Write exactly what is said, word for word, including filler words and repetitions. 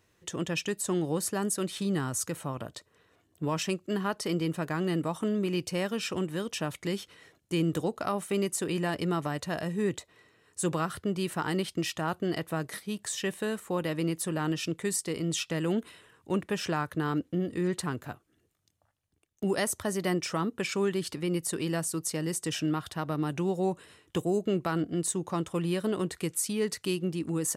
Unterstützung Russlands und Chinas gefordert. Washington hat in den vergangenen Wochen militärisch und wirtschaftlich den Druck auf Venezuela immer weiter erhöht. So brachten die Vereinigten Staaten etwa Kriegsschiffe vor der venezolanischen Küste in Stellung und beschlagnahmten Öltanker. U S-Präsident Trump beschuldigt Venezuelas sozialistischen Machthaber Maduro, Drogenbanden zu kontrollieren und gezielt gegen die U S